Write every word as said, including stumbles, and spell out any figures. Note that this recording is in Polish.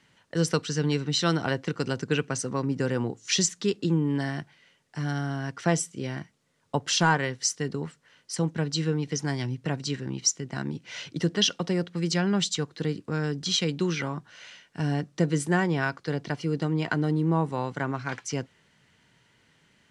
został przeze mnie wymyślony, ale tylko dlatego, że pasował mi do rymu. Wszystkie inne e, kwestie, obszary wstydów są prawdziwymi wyznaniami, prawdziwymi wstydami. I to też o tej odpowiedzialności, o której e, dzisiaj dużo, e, te wyznania, które trafiły do mnie anonimowo w ramach akcji